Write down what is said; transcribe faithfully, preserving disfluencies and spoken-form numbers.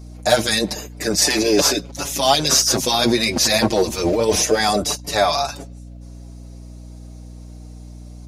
Avent considers it the finest surviving example of a Welsh round tower.